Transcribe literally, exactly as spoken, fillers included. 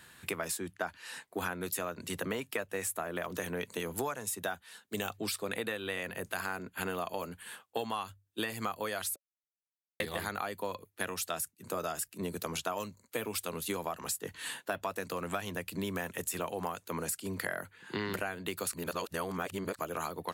keväisyyttä, kun hän nyt siellä niitä meikkiä testailee, on tehnyt jo vuoden sitä. Minä uskon edelleen, että hän, hänellä on oma lehmä ojassa, että Joo. hän aikoo perustaa, tuota, niin kuin tämmöistä, on perustanut jo varmasti, tai patentoinut vähintäänkin nimen, että sillä on oma tämmöinen skincare-brändi, mm. koska niitä on mäkin paljon rahaa koko